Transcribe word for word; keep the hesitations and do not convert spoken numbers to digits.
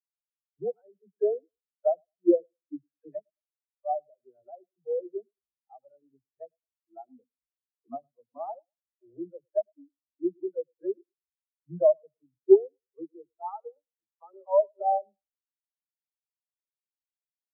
so einzustellen, dass wir gestreckt quasi also in der leichten Beuge, aber dann gestreckt landen. Wir machen es nochmal, runtersteppen, nicht runterspringen, wieder auf der Position, Rücken gerade, Spanne aufladen,